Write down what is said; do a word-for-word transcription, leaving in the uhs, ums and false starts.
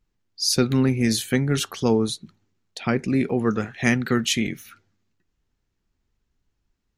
Suddenly his fingers closed tightly over the handkerchief.